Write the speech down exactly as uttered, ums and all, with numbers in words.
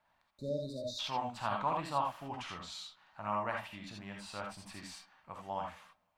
God is our strong tower. God is our fortress and our refuge in the uncertainties of life.